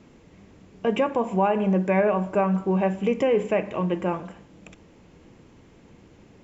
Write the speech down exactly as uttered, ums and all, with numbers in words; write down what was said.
A drop of wine in a barrel of gunk will have little effect on the gunk.